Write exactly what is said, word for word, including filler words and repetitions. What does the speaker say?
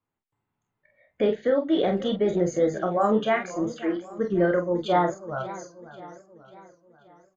They filled the empty businesses along Jackson Street with notable jazz clubs.